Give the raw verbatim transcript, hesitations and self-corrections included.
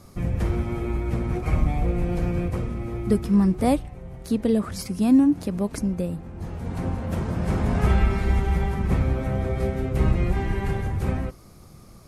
Ντοκιμαντέρ, κύπελο Χριστουγέννων και Boxing Day.